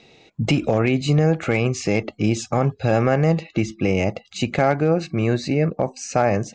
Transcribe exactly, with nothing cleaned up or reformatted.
The original train set is on permanent display at Chicago's Museum of Science